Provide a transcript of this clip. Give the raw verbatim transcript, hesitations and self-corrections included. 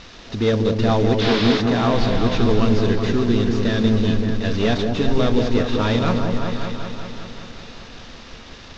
to be able to tell which are these cows and which are the ones that are truly in standing heat. As the estrogen levels get high enough,